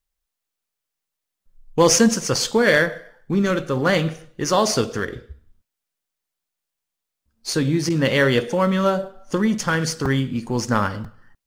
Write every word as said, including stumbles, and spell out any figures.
Well, since it's a square, we know that the length is also three. So using the area formula, three times three equals nine.